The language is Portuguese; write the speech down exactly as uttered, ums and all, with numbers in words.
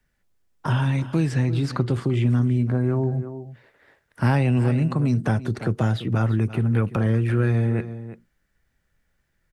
Ai, pois é, disso que eu tô fugindo, amiga. Eu. Ai, eu não vou nem comentar tudo que eu passo de barulho aqui no meu prédio. É.